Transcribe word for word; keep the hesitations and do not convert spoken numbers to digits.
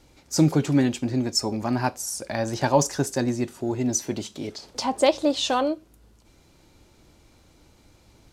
zum Kulturmanagement hingezogen? Wann hat es äh, sich herauskristallisiert, wohin es für dich geht? Tatsächlich schon